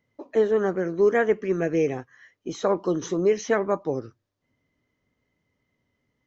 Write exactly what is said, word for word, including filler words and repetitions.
És una verdura de primavera i sol consumir-se al vapor.